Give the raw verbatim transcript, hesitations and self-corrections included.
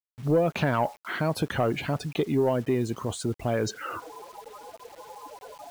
work out how to coach, how to get your ideas across to the players.